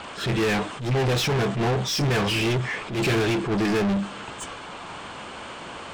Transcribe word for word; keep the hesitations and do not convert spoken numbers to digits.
rivières d'inondations maintenant submergées les galeries pour des années.